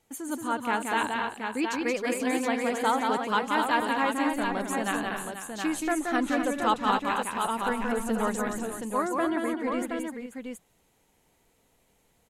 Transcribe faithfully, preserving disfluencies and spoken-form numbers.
This is a this podcast, is a podcast that, that reach great, great listeners like yourself with podcast advertisers and Libsyn ads. Choose from hundreds of top podcasts offering host endorsements or run a reproduced